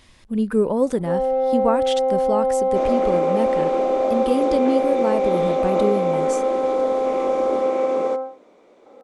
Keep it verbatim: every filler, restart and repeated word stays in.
When he grew old enough, he watched the flocks of the people of Mecca and gained a meager livelihood by doing this.